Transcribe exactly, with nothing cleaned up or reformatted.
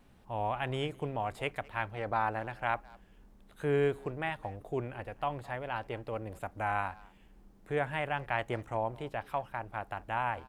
อ๋ออันนี้คุณหมอเช็คกับทางพยาบาลแล้วนะครับคือคุณแม่ของคุณอาจจะต้องใช้เวลาเตรียมตัวหนึ่งสัปดาห์เพื่อให้ร่างกายเตรียมพร้อมที่จะเข้าการผ่าตัดได้